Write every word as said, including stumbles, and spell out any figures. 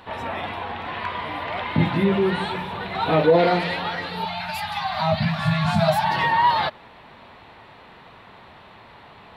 Pedimos agora a presença